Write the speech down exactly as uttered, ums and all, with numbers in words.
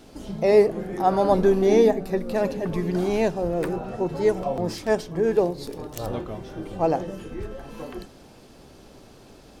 Et à un moment donné, il y a quelqu'un qui a dû venir euh, pour dire on cherche deux danseuses. Ah, d'accord. Voilà.